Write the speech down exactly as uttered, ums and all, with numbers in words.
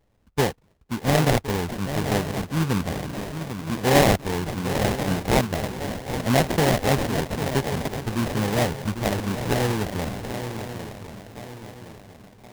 Fifth, the AND operation preserves an even band. The OR operation results in an odd band. An extra isolates the distance, producing an array comprising purely of length.